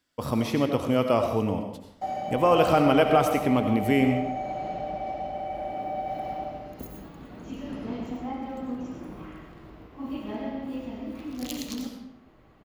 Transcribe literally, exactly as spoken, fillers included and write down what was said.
בחמישים התוכניות האחרונות. יבואו לכאן מלא פלסטיקים מגניבים.